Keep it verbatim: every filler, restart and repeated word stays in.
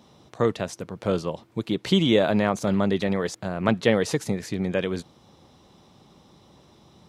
protest the proposal. Wikipedia announced on Monday, January uh, Monday, January sixteenth, excuse me, that it was